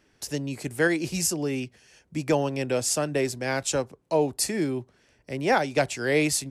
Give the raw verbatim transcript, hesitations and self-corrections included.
then you could very easily be going into a Sunday's matchup oh two, and yeah, you got your ace, and